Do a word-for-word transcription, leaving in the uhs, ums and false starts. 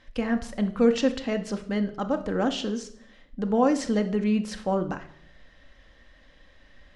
caps and kerchiefed heads of men above the rushes, the boys let the reeds fall back.